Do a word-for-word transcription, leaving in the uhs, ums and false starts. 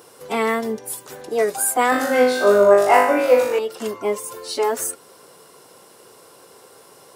and your sandwich or whatever you're making is just